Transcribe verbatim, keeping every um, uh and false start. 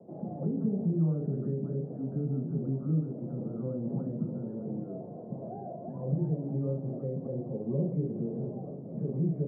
We think New York is a great place to do business, and we prove it because we're growing twenty percent every year. Well, we think New York is a great place to locate a business because we've